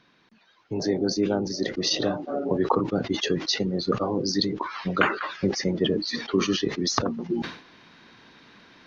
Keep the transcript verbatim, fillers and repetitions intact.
Inzego z'ibanze ziri gushyira mu bikorwa icyo cyemezo aho ziri gufunga insengero zitujuje ibisabwa